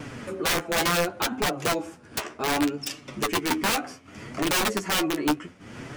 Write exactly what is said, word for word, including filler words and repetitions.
like formal unplug both um, the tribute plugs, and now this is how I'm going to